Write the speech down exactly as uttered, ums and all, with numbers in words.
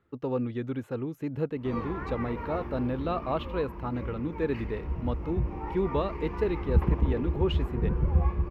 ಪ್ರಸ್ತುತವನ್ನು ಎದುರಿಸಲು ಸಿದ್ಧತೆಗೆಂದು ಜಮೈಕಾ ತನ್ನೆಲ್ಲ ಆಶ್ರಯ ಸ್ಥಾನಗಳನ್ನು ತೆರೆದಿದೆ ಮತ್ತು ಕ್ಯೂಬಾ ಎಚ್ಚರಿಕೆಯ ಸ್ಥಿತಿಯನ್ನು ಘೋಷಿಸಿದೆ.